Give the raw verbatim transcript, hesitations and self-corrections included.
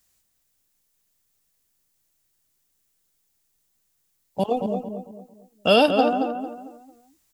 Olha. Aham.